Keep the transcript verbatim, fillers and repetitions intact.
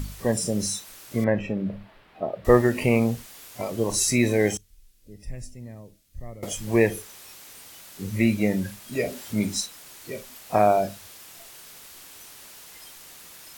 For instance, you mentioned uh, Burger King, uh, Little Caesars. They're testing out products with vegan yeah. meats. Yeah. Uh,